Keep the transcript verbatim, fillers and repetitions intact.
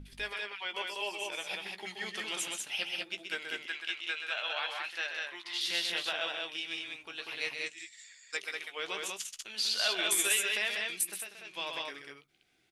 شفتها بقى بيضاء خالص. انا بحب الكمبيوتر مثلا، بحب جدا جدا جدا بقى، وعارف انت كروت الشاشه بقى وجيمنج من كل الحاجات دي. لكن البيضاء مش قوي، بس فاهم نستفاد من بعض كده كده.